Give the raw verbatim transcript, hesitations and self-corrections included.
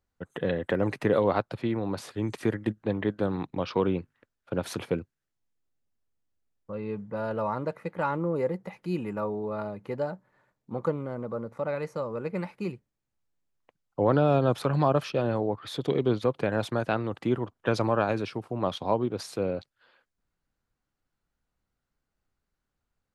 آه، كلام كتير قوي، حتى في ممثلين كتير جدا جدا مشهورين في نفس الفيلم. طيب آه، لو عندك فكرة عنه يا ريت تحكي لي، لو آه، كده ممكن نبقى نتفرج عليه سوا، ولكن احكي لي. هو انا انا بصراحه ما اعرفش يعني هو قصته ايه بالظبط، يعني انا سمعت عنه كتير وكذا مره عايز اشوفه مع صحابي، بس